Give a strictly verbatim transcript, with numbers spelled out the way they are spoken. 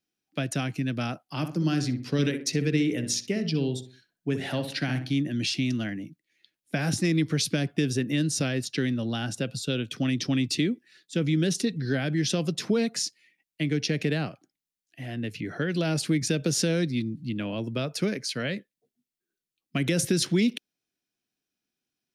by talking about optimizing productivity and schedules with health tracking and machine learning. Fascinating perspectives and insights during the last episode of twenty twenty-two. So if you missed it, grab yourself a Twix and go check it out. And if you heard last week's episode, you, you know all about Twix, right? My guest this week